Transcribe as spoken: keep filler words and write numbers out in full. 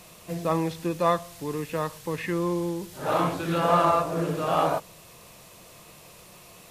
संस्तुतः पुरुषः पशु